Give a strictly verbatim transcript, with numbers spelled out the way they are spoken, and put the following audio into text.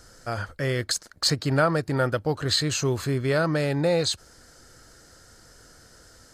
Ε, ξεκινάμε την ανταπόκρισή σου, Φίβια, με νέες